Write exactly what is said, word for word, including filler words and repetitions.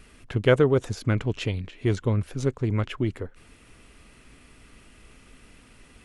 Together with his mental change, he has grown physically much weaker.